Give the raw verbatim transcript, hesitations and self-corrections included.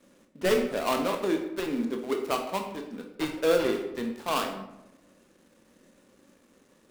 Data are not those things of which our consciousness is earliest in time.